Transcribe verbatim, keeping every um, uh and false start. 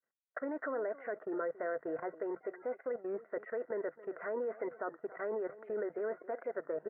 Clinical electrochemotherapy has been successfully used for treatment of cutaneous and subcutaneous tumors irrespective of their